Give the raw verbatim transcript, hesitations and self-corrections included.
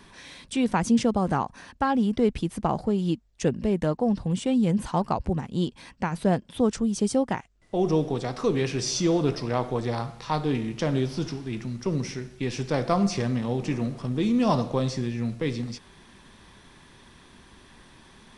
据法新社报道，巴黎对匹兹堡会议准备的共同宣言草稿不满意，打算做出一些修改。欧洲国家，特别是西欧的主要国家，它对于战略自主的一种重视，也是在当前美欧这种很微妙的关系的这种背景下。